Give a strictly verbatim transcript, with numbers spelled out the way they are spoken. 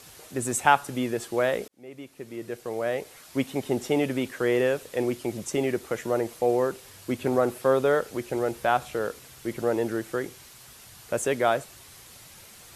Does this have to be this way? Maybe it could be a different way. We can continue to be creative, and we can continue to push running forward. We can run further. We can run faster. We can run injury-free. That's it, guys.